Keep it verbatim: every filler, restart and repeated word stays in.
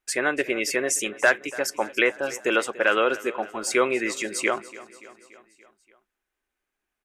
Proporcionan definiciones sintácticas completas de los operadores de conjunción y disyunción.